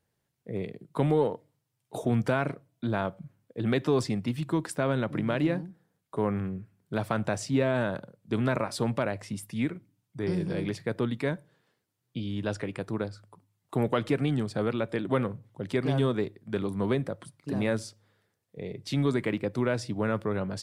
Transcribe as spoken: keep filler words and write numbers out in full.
eh, cómo juntar la, el método científico que estaba en la primaria uh-huh. con la fantasía de una razón para existir de, uh-huh. de la Iglesia Católica y las caricaturas. Como cualquier niño, o sea, ver la tele. Bueno, cualquier claro. niño de, de los noventa, pues claro. tenías eh, chingos de caricaturas y buena programación.